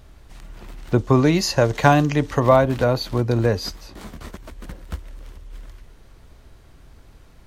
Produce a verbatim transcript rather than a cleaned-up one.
The police have kindly provided us with a list.